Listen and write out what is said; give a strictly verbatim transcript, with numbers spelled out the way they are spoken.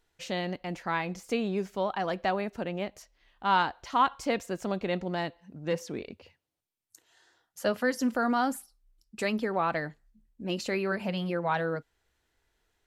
and trying to stay youthful. I like that way of putting it. Uh, top tips that someone could implement this week. So first and foremost, drink your water. Make sure you are hitting your water